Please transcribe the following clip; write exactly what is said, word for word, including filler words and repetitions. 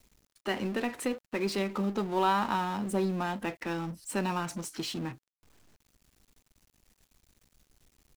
té interakci, takže koho to volá a zajímá, tak se na vás moc těšíme.